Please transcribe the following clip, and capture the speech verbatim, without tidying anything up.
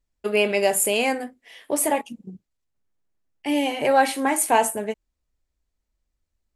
Eu ganhei a Mega Sena. Ou será que. É, eu acho mais fácil, na verdade.